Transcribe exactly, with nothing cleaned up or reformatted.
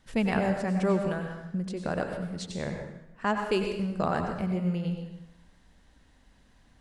Fane Alexandrovna, Mitya got up from his chair. Have faith in God and in me.